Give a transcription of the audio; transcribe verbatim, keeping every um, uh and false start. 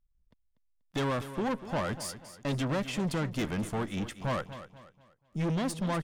There are four parts and directions are given for each part. You must mark